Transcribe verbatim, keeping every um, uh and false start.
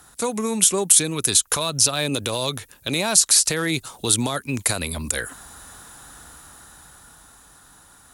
So Bloom slopes in with his cod's eye on the dog, and he asks Terry, was Martin Cunningham there?